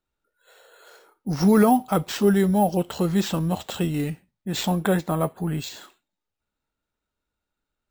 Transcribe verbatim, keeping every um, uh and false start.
Voulant absolument retrouver son meurtrier, il s'engage dans la police.